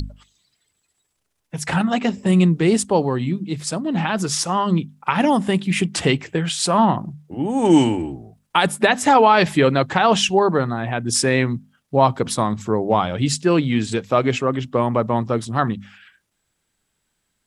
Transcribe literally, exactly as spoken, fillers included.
It's kind of like a thing in baseball where you, if someone has a song, I don't think you should take their song. Ooh. I, that's how I feel. Now, Kyle Schwarber and I had the same walk-up song for a while. He still uses it, Thuggish, Ruggish, Bone by Bone Thugs and Harmony.